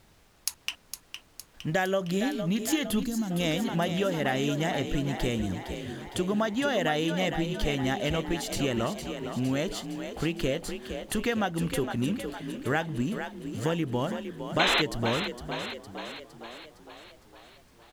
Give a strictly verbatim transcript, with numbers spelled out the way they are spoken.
Ndalogi nitie tuke mang'eny ma ji ohero ahinya e piny Kenya. Tugo ma ji ohero ahinya e piny Kenya en opich tielo, ng'wech, cricket, tuke mag mtokni, rugby, volleyball, basketball.